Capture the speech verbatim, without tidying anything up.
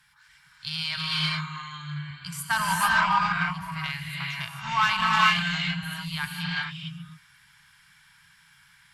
e, um, e sta roba però fa la differenza, cioè o hai la tua agenzia che